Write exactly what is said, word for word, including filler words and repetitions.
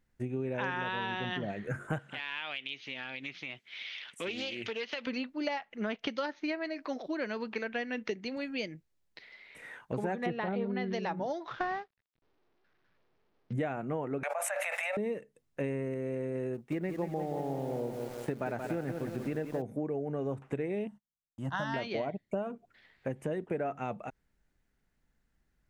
Así que voy a ir a verla para mi Ah, cumpleaños. ya, buenísima, buenísima. Oye, Sí. pero esa película no es que todas se llamen El Conjuro, ¿no? Porque la otra vez no entendí muy bien. O Como que sea una que es la, eh, una es de la están. monja. Ya, no, lo que pasa es que tiene, eh, tiene como separaciones, porque tiene el conjuro uno, dos, tres, y esta es Ah, la ya. cuarta, ¿cachai? Pero a-